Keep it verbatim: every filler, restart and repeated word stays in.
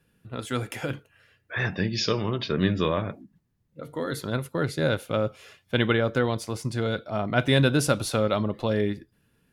That was really good. Man, thank you so much. That means a lot. Of course, man. Of course. Yeah. If uh, if anybody out there wants to listen to it, um, at the end of this episode, I'm going to play